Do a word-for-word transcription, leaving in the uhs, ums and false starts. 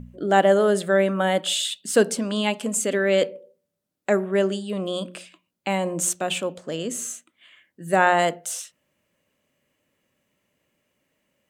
Laredo is very much, so to me, I consider it a really unique and special place that